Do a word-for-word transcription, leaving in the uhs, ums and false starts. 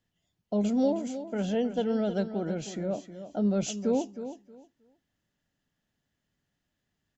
Els murs presenten una decoració amb estuc